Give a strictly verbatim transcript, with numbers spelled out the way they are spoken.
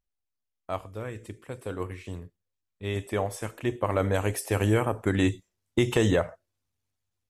Arda était plate à l'origine et était encerclée par la mer extérieure appelée Écaïa.